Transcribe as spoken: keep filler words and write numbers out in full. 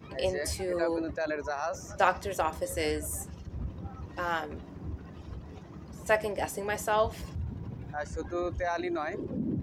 into doctors' offices, um, second guessing myself.